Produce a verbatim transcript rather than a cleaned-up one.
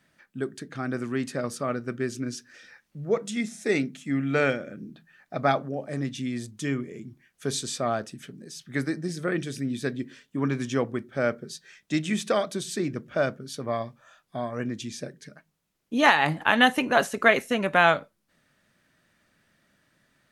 looked at kind of the retail side of the business. What do you think you learned about what energy is doing for society from this? Because th- this is very interesting. You said you, you wanted a job with purpose. Did you start to see the purpose of our, our energy sector? Yeah, and I think that's the great thing about